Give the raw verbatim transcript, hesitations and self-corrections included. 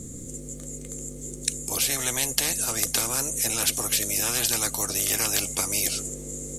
Posiblemente habitaban en las proximidades de la cordillera del Pamir.